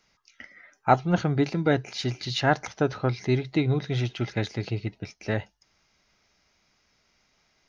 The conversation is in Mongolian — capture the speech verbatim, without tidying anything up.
Албаныхан бэлэн байдалд шилжиж шаардлагатай тохиолдолд иргэдийг нүүлгэн шилжүүлэх ажлыг хийхэд бэлтлээ.